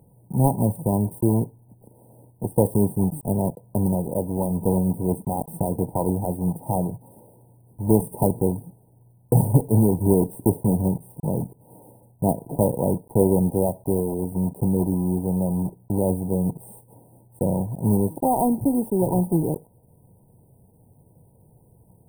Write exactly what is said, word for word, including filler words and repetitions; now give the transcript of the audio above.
not my strong suit, especially since, and I, I mean, like everyone going to this match cycle probably hasn't had this type of interview experience, like, not quite like program directors and committees and then residents. So, I mean, it's, well, I'm pretty sure that once we get